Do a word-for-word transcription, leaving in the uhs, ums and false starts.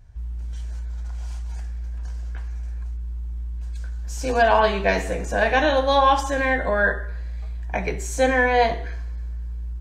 See what all you guys think. So I got it a little off-centered, or I could center it.